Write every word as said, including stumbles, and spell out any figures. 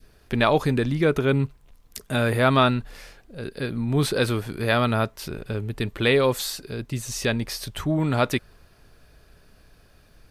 bin ja auch in der Liga drin. Äh, Hermann äh, muss, also Hermann hat äh, mit den Playoffs äh, dieses Jahr nichts zu tun, hatte